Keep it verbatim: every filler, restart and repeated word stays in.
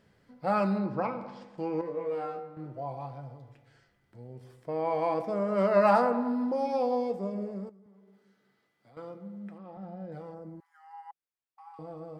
and wrathful and wild, both father and mother, and I am yours.